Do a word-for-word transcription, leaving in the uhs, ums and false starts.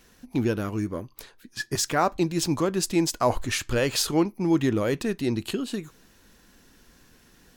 wir darüber. Es gab in diesem Gottesdienst auch Gesprächsrunden, wo die Leute, die in die Kirche